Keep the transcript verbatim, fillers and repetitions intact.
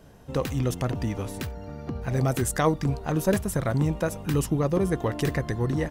y los partidos. Además de scouting, al usar estas herramientas, los jugadores de cualquier categoría